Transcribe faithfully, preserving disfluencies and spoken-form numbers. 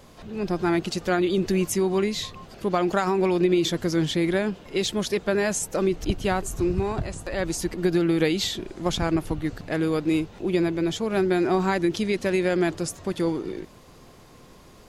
Mondhatnám egy kicsit talán intuícióból is. Próbálunk ráhangolódni mi is a közönségre, és most éppen ezt, amit itt játsztunk ma, ezt elviszük Gödöllőre is, vasárnap fogjuk előadni ugyanebben a sorrendben, a Haydn kivételével, mert azt Potyó